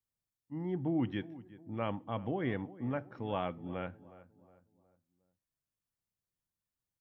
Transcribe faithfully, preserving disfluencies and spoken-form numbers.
Не будет нам обоим накладно.